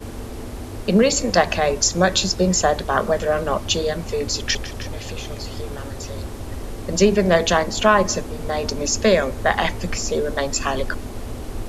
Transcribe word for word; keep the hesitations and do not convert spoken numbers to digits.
In recent decades, much has been said about whether or not G M foods are truly beneficial to humanity. And even though giant strides have been made in this field, their efficacy remains highly